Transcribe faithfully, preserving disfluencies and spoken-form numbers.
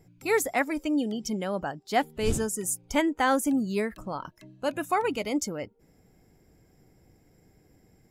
Here's everything you need to know about Jeff Bezos' ten thousand year clock. But before we get into it,